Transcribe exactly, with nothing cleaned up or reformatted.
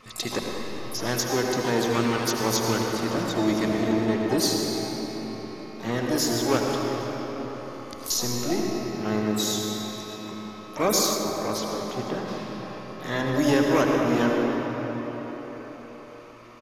theta. Sin squared theta is one minus cos squared theta, so we can eliminate this. And this is what? Simply minus cos, cos by theta. And we have what? We have